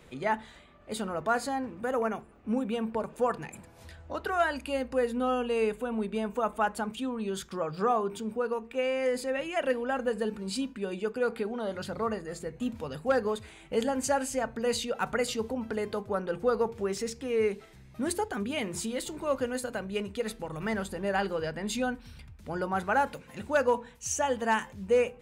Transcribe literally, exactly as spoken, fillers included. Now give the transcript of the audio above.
y ya, eso no lo pasan, pero bueno, muy bien por Fortnite. Otro al que pues no le fue muy bien fue a Fast and Furious Crossroads, un juego que se veía regular desde el principio, y yo creo que uno de los errores de este tipo de juegos es lanzarse a precio, a precio completo cuando el juego pues es que no está tan bien. Si es un juego que no está tan bien y quieres por lo menos tener algo de atención, ponlo más barato. El juego saldrá de